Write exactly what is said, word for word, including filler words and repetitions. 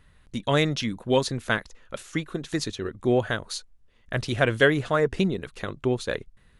The Iron Duke was in fact a frequent visitor at Gore House, and he had a very high opinion of Count d'Orsay.